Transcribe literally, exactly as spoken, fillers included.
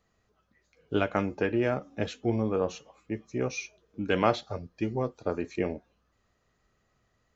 La cantería es uno de los oficios de más antigua tradición.